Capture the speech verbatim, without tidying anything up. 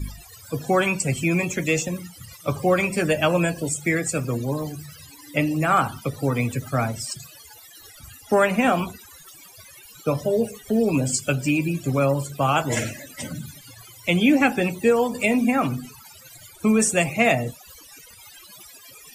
according to human tradition, according to the elemental spirits of the world, and not according to Christ. For in him, the whole fullness of deity dwells bodily, and you have been filled in him, who is the head,